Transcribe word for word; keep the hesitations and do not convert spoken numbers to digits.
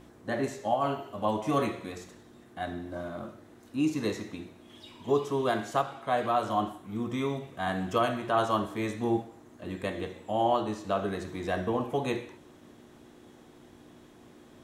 That is all about your request and uh, easy recipe. Go through and subscribe us on YouTube and join with us on Facebook, and you can get all these lovely recipes. And don't forget,